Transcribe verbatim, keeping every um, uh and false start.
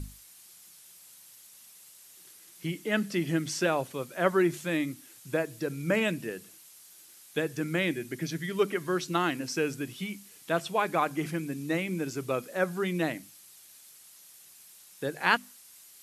He emptied himself of everything that demanded, that demanded. Because if you look at verse nine, it says that he, that's why God gave him the name that is above every name. That at